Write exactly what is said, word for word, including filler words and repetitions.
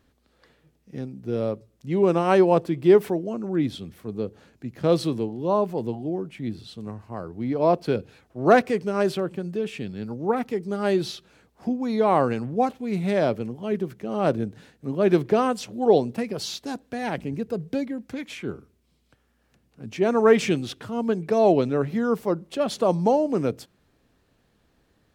And uh, you and I ought to give for one reason, for the because of the love of the Lord Jesus in our heart. We ought to recognize our condition and recognize who we are and what we have in light of God and in light of God's world, and take a step back and get the bigger picture. And generations come and go, and they're here for just a moment of time.